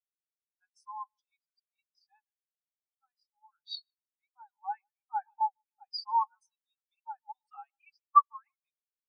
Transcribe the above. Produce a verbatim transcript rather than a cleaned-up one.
That song, Jesus, be the center, be my source, be my light, be my hope, be my song. I was thinking, you know, be my bullseye. He's the preparation.